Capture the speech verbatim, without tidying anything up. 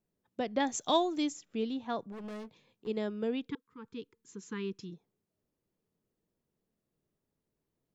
But does all this really help women in a meritocratic society?